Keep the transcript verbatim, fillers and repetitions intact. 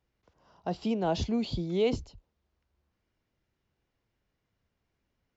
афина а шлюхи есть